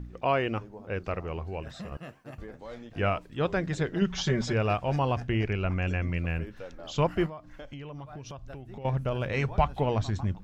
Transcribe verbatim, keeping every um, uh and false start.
Aina, ei tarvi olla huolissaan. Ja jotenkin se yksin siellä omalla piirillä meneminen, sopiva ilma kun sattuu kohdalle, ei ole pakko olla siis niinku